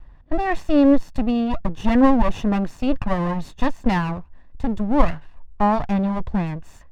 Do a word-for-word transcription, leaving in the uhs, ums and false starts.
and there seems to be a general wish among seed growers just now to dwarf all annual plants.